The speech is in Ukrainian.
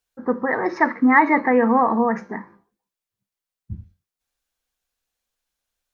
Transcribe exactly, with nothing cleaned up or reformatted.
Утопилися в князя та його гостя.